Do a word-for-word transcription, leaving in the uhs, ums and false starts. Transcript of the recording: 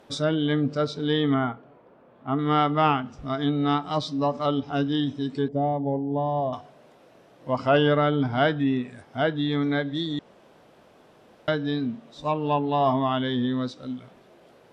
وسلم تسليما. أما بعد، فإن أصدق الحديث كتاب الله، وخير الهدي هدي نبي صلى الله عليه وسلم،